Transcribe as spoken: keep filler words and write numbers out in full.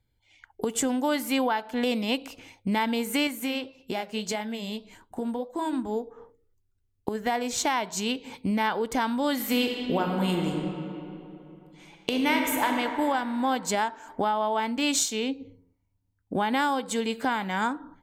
uchunguzi wa kliniki na mizizi ya kijamii, kumbukumbu, udhalishaji na utambuzi wa mwili. Inax amekuwa mmoja wa waandishi wanaojulikana